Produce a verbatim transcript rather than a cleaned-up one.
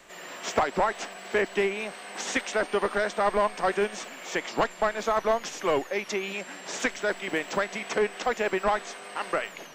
Straight right, fifty, six left over crest, Avalon, tightens, six right minus Avalon, slow, eighty, six left, keep in, twenty, turn, tight ebb in right, and brake.